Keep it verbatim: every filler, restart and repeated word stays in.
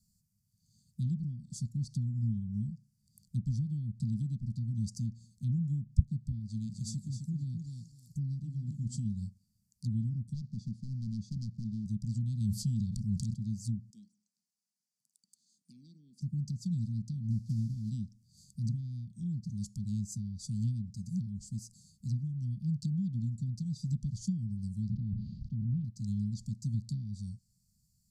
Il libro su questo è un uomo. L'episodio che li vede protagonisti è lungo poche pagine e si conclude con l'arrivo alle cucine, dove i loro corpi si fondono insieme a quelli dei prigionieri in fila per un piatto di zuppa. Ma la loro frequentazione in realtà non finirà lì, andrà oltre l'esperienza segnante di Auschwitz ed avranno anche modo di incontrarsi di persona una volta tornati nelle rispettive case.